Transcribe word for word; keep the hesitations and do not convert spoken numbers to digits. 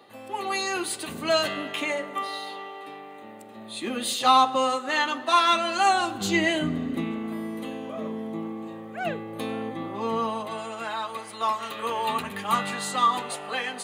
When we used to flirt and kiss, she was sharper than a bottle of gin. Oh, that was long ago, and the country songs playing